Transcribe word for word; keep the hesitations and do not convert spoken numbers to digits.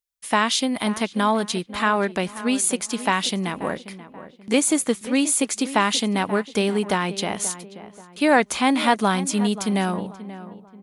Fashion and technology powered by three sixty Fashion Network. This is the three sixty Fashion Network Daily Digest. Here are ten headlines you need to know.